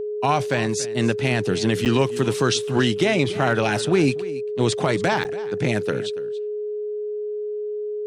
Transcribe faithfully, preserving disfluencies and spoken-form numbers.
offense in the Panthers. And if you look for the first three games prior to last week, it was quite bad, the Panthers.